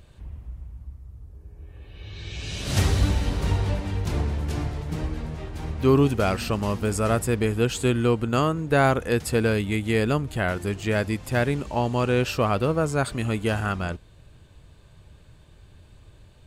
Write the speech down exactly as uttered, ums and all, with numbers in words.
درود بر شما. وزارت بهداشت لبنان در اطلاعیه اعلام کرده جدیدترین آمار شهدا و زخمی‌های حمل